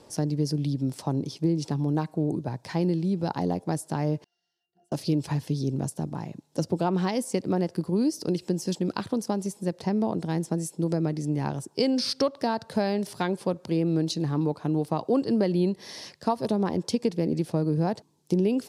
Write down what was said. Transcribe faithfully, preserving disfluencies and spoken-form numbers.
sein, die wir so lieben, von Ich will nicht nach Monaco über Keine Liebe, I like my style. Da ist auf jeden Fall für jeden was dabei. Das Programm heißt, sie hat immer nett gegrüßt und ich bin zwischen dem achtundzwanzigsten September und dreiundzwanzigsten November diesen Jahres in Stuttgart, Köln, Frankfurt, Bremen, München, Hamburg, Hannover und in Berlin. Kauft euch doch mal ein Ticket, wenn ihr die Folge hört. Den Link